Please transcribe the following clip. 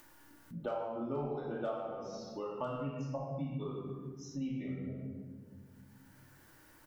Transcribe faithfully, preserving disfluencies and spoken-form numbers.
Down below in the darkness were hundreds of people sleeping.